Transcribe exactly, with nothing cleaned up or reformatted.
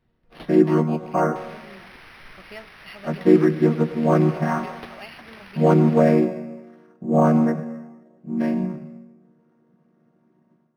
Favorable part. A favor gives us one path, one way, one name.